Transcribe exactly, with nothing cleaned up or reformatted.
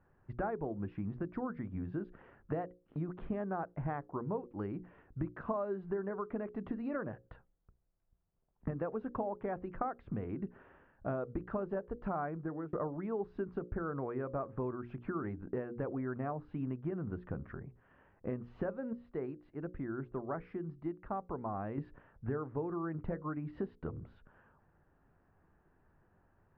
Diebold machines that Georgia uses that you cannot hack remotely because they're never connected to the internet. And that was a call Kathy Cox made uh, because at the time there was a real sense of paranoia about voter security th- that we are now seeing again in this country. In seven states, it appears, the Russians did compromise their voter integrity systems.